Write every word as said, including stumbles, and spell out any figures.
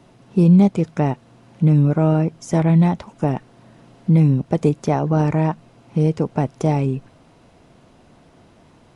หินนติกะหนึ่งร้อยสรณทุกะหนึ่งปฏิจจวาระเหตุปัจจัย